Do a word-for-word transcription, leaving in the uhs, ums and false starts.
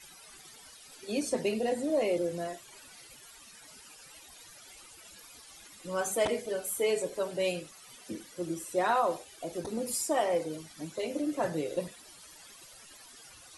Isso é bem brasileiro, né? Numa série francesa também, policial, é tudo muito sério, não tem brincadeira.